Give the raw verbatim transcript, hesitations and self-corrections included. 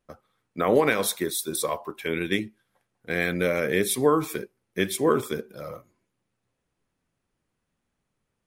No one else gets this opportunity, and uh, it's worth it. It's worth it. Uh,